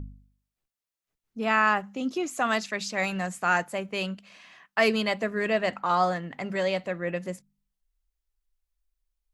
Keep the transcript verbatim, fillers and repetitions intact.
Yeah, thank you so much for sharing those thoughts. I think, I mean, at the root of it all, and and really at the root of this